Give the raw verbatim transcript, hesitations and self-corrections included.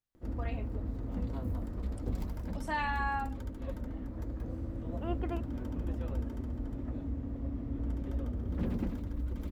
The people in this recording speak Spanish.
por ejemplo. O sea...